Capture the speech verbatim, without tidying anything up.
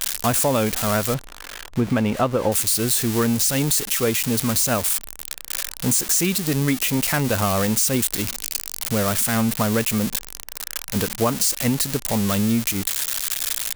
I followed, however, with many other officers who were in the same situation as myself, and succeeded in reaching Kandahar in safety, where I found my regiment, and at once entered upon my new duty.